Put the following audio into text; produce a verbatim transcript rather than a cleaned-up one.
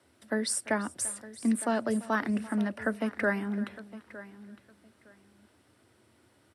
First drops and slightly flattened from the perfect round.